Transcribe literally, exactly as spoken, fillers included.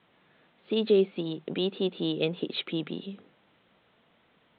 C J C, B T T and H P B.